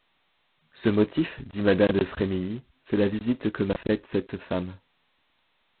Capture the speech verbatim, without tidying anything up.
Ce motif, dit madame de Frémilly, c'est la visite que m'a faite cette femme.